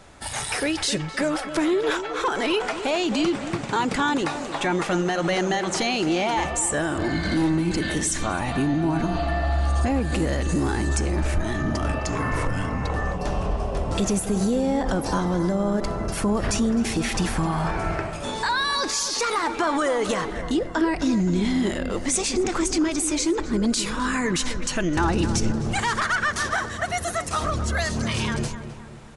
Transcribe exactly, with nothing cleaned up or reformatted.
Creature girlfriend, honey. Hey, dude, I'm Connie, drummer from the metal band Metal Chain, yeah. So, you made it this far, have you, mortal? Very good, my dear friend. My dear friend. It is the year of our Lord, fourteen fifty-four. Oh, shut up, will ya? You are in no position to question my decision. I'm in charge tonight. This is a total trip, man.